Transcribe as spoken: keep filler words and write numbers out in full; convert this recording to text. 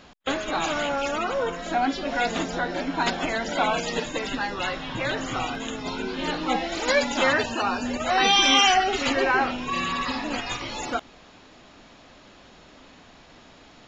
So I went to the grocery store, couldn't find pear sauce, which saved my life. Pear sauce. Oh, pear sauce. I couldn't figure it out.